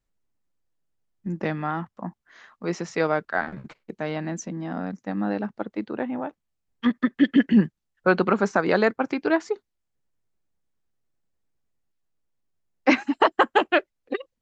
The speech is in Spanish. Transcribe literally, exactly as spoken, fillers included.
De más, po. Hubiese sido bacán que te hayan enseñado el tema de las partituras igual. Pero tu profe sabía leer partituras, sí.